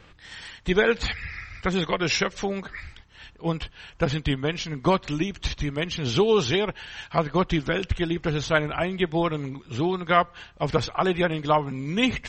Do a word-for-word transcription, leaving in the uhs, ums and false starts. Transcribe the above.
Die Welt, das ist Gottes Schöpfung. Und das sind die Menschen. Gott liebt die Menschen so sehr, hat Gott die Welt geliebt, dass es seinen eingeborenen Sohn gab, auf das alle, die an ihn glauben, nicht